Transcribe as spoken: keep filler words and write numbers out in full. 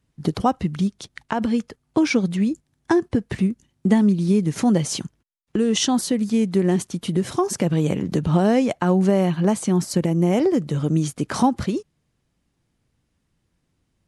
de droit public abrite aujourd'hui un peu plus d'un millier de fondations. Le chancelier de l'Institut de France, Gabriel de Breuil, a ouvert la séance solennelle de remise des grands prix